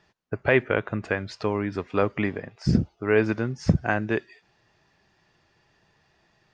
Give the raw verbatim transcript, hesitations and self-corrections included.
The paper contains stories of local events, the residents and